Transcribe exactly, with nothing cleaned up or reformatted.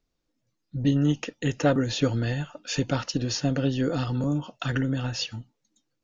Binic-Étables-sur-Mer fait partie de Saint-Brieuc-Armor Agglomération.